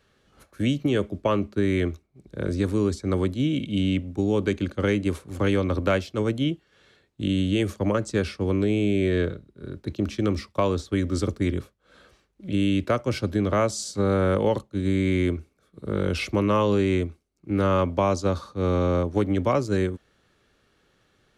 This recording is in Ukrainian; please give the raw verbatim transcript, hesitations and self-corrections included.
В квітні окупанти з'явилися на воді, і було декілька рейдів в районах дач на воді. І є інформація, що вони таким чином шукали своїх дезертирів. І також один раз орки шмонали на базах, водні бази.